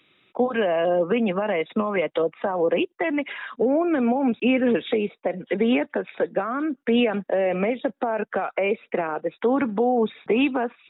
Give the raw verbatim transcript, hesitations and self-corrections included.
kur uh, viņi varēs novietot savu riteni, un mums ir šīs te vietas gan pie uh, Meža parka estrādes. Tur būs divas